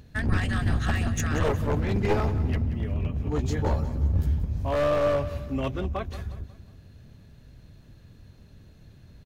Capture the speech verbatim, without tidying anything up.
Turn right on Ohio Drive. You're from India? Yep, we all are from Which India. part? Uh, northern part.